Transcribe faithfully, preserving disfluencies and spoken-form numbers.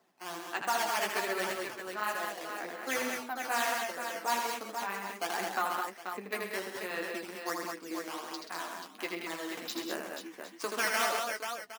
Um, I thought I had a good relationship with my dad. I was free sometimes, I was rival sometimes, but I felt convicted to be more deeply acknowledge, um, giving my relationship to Jesus. So for